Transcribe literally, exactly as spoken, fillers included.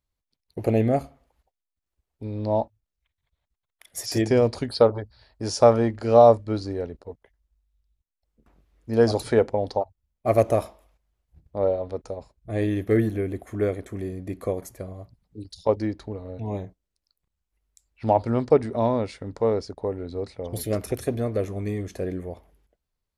Oppenheimer? Non. C'était. C'était un truc, ça avait, et ça avait grave buzzé à l'époque. Et là, ils ont refait il y a pas longtemps. Avatar. Ouais, Avatar. Ah, et- bah oui, le- les couleurs et tout, les décors, et cetera. Le trois D et tout, là, ouais. Ouais. Je me rappelle même pas du un, je sais même pas c'est quoi les autres, là. Je me souviens très très bien de la journée où j'étais allé le voir.